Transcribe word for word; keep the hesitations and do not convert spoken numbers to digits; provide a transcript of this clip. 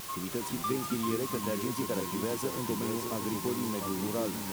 Activități vechi ele care agenții care activează în domeniul agricol mediul rural.